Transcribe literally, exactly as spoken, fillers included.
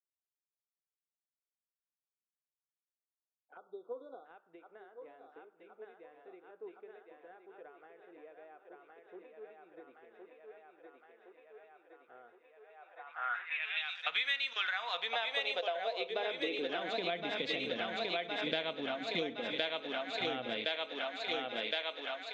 आप देखोगे ना, आप देखना ध्यान से, आप देखना ध्यान से देखना तो उसके अंदर कुछ ना कुछ रामायण से लिया गया, आपको रामायण छोटी छोटी चीजें दिखेंगी, छोटी छोटी चीजें दिखेंगी। हाँ, अभी मैं नहीं बोल रहा हूँ, अभी मैं आपको नहीं बताऊंगा, एक बार आप देख लेना, उसके बाद डिस्कशन करना, उसके बाद डिस्कशन का पूरा उसके ऊपर का पूरा उसके ऊपर का पूरा उसके ऊपर का पूरा